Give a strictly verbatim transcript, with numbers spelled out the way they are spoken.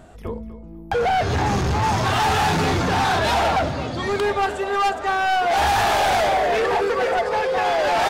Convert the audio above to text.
Suguni bersih luaskan.